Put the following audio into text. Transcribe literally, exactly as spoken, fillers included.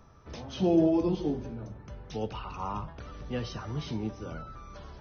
说都说不准了。莫怕，你要相信你侄儿。